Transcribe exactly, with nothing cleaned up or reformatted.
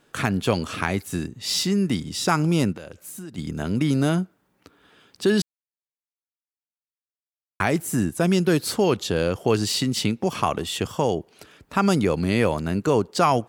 看重孩子心理上面的自理能力呢？这是孩子在面对挫折或是心情不好的时候，他们有没有能够照